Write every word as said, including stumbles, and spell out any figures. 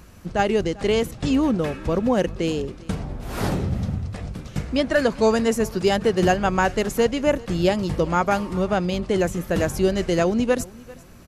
de tres y uno por muerte. Mientras los jóvenes estudiantes del Alma Mater se divertían y tomaban nuevamente las instalaciones de la universidad,